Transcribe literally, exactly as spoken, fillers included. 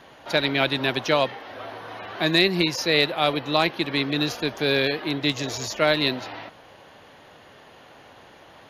telling me I didn't have a job. And then he said, I would like you to be Minister for Indigenous Australians.